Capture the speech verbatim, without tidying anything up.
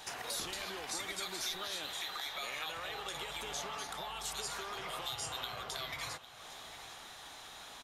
Samuel bringing in the slant. And they're able to get this one across the thirty-five.